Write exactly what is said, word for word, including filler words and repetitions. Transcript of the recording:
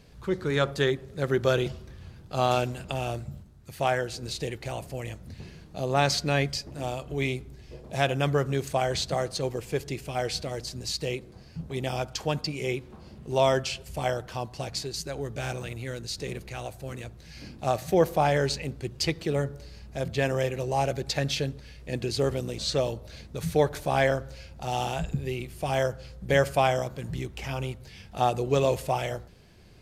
Quickly update everybody on um, the fires in the state of California. Uh, last night, uh, we had a number of new fire starts, over fifty fire starts in the state. We now have twenty-eight large fire complexes that we're battling here in the state of California. Uh, four fires in particular have generated a lot of attention, and deservedly so. The Fork Fire, uh, the fire, Bear Fire up in Butte County, uh, the Willow Fire.